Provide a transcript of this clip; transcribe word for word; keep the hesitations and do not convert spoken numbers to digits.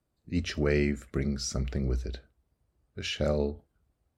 Each wave brings something with it. A shell,